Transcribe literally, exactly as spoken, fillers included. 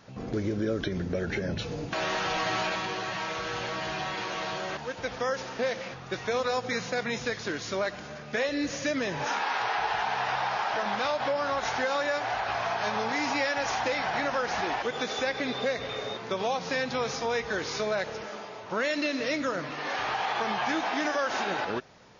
we give the other team a better chance. With the first pick, the Philadelphia seventy-sixers select Ben Simmons from Melbourne, Australia, and Louisiana State University. With the second pick, the Los Angeles Lakers select Brandon Ingram from Duke University.